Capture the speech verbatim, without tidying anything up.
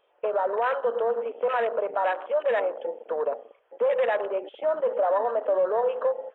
evaluando todo el sistema de preparación de las estructuras, desde la dirección del trabajo metodológico